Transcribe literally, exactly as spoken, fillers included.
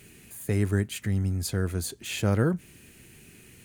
Favorite streaming service, Shudder.